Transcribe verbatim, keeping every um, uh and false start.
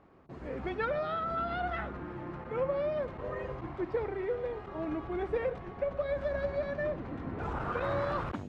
¡Señor! ¡No mames! ¡Se escucha horrible! ¡Oh, no puede ser! ¡No puede ser! ¡Ahí viene! ¡No!